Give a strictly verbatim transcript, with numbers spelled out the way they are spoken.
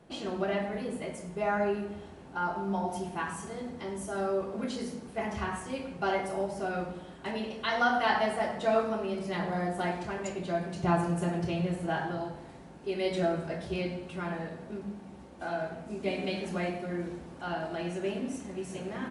or whatever it is. It's very uh, multifaceted, and so, which is fantastic, but it's also, I mean, I love that there's that joke on the internet where it's like trying to make a joke in two thousand seventeen is that little image of a kid trying to uh, get, make his way through uh, laser beams. Have you seen that?